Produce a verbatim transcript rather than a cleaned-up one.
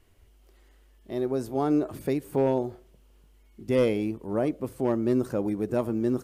And it was one fateful day right before Mincha. We would daven Mincha